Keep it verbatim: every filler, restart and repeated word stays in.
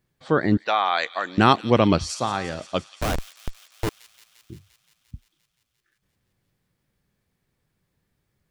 suffer and die are not what a Messiah, a Christ.